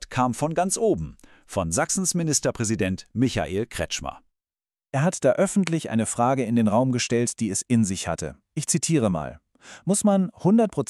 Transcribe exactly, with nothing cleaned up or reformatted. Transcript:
kam von ganz oben, von Sachsens Ministerpräsident Michael Kretschmer. Er hat da öffentlich eine Frage in den Raum gestellt, die es in sich hatte. Ich zitiere mal: Muss man hundert Prozent